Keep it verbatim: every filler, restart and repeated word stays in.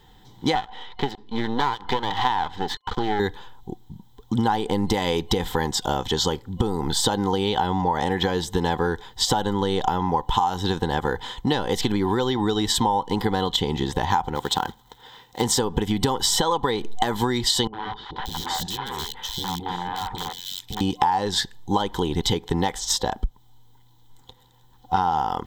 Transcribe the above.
Yeah, because you're not going to have this clear night and day difference of just like, boom, suddenly I'm more energized than ever, suddenly I'm more positive than ever. No, it's going to be really, really small incremental changes that happen over time. And so, but if you don't celebrate every single step, you're not going to be as likely to take the next step. Um,